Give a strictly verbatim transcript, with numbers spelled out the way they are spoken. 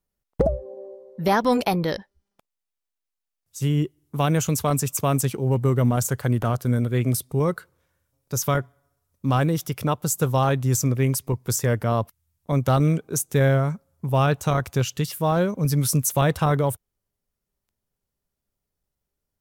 Werbung Ende. Sie waren ja schon zwanzig zwanzig Oberbürgermeisterkandidatin in Regensburg. Das war, meine ich, die knappeste Wahl, die es in Regensburg bisher gab. Und dann ist der Wahltag der Stichwahl und Sie müssen zwei Tage auf